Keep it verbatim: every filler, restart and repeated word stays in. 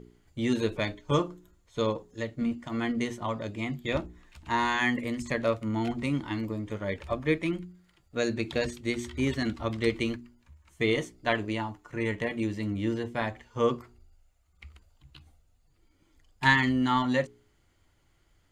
use effect hook. So let me comment this out again here, and instead of mounting I'm going to write updating. Well, because this is an updating phase that we have created using use effect hook. And now let's